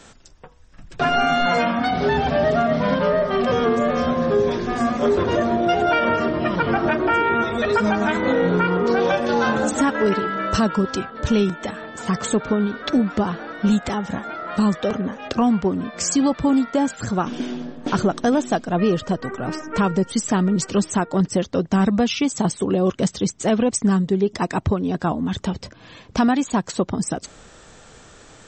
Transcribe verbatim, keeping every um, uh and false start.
საყვირი, ფაგოტი, ფლეიტა, საქსოფონი, ტუბა, ლიტავრა, ბალტორნა, ტრომბონი, ქსილოფონი და სხვა. ახლა ყველა საკრავი ერთად უკრავს. თავდაცვის სამინისტროს საკონცერტო დარბაზში სასულე ორკესტრის წევრებს ნამდვილი კაკაფონია გაუმართავთ. თამარი საქსოფონსაც